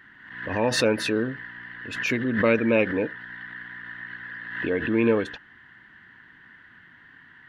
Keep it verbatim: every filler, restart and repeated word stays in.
The hall sensor is triggered by the magnet. The Arduino is